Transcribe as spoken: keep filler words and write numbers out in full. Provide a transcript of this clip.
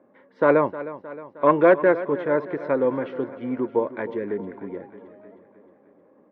سلام. آنقدر دست پاچه است که سلامش را دیر و با عجله میگوید.